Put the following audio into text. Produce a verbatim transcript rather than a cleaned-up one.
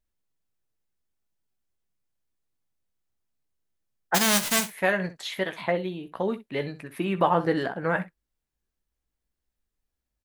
انا شايف فعلا التشفير الحالي قوي، لان في بعض الانواع